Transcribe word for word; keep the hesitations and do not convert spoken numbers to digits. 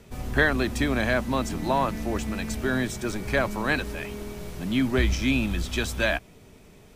Apparently two and a half months of law enforcement experience doesn't count for anything. The new regime is just that.